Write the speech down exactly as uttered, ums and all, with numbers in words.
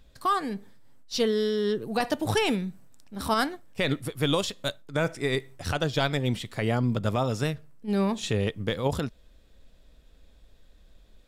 מתכון של עוגת תפוחים, נכון? כן, ולא, יודעת, אחד הז'אנרים שקיים בדבר הזה, נו, שבאוכל